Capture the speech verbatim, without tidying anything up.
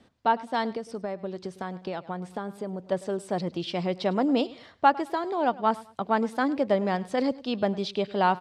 पाकिस्तान के सूबे बलूचिस्तान के अफगानिस्तान से मुत्तसिल सरहदी शहर चमन में पाकिस्तान और अफगानिस्तान के दरमियान सरहद की बंदिश के खिलाफ